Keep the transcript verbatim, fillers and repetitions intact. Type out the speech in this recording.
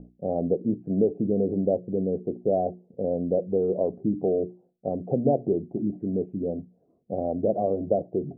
um, that Eastern Michigan is invested in their success, and that there are people um, connected to Eastern Michigan um, that are invested